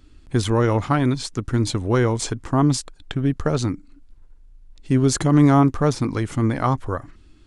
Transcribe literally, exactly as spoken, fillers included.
His Royal Highness the Prince of Wales had promised to be present. He was coming on presently from the opera.